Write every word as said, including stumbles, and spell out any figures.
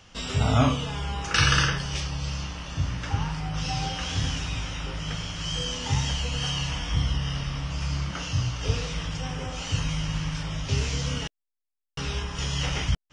Đó.